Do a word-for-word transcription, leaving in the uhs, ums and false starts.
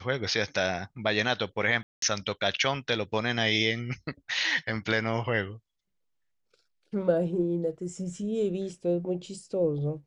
juegos, sí, hasta Vallenato, por ejemplo, Santo Cachón te lo ponen ahí en, en pleno juego. Imagínate, sí, sí, he visto, es muy chistoso.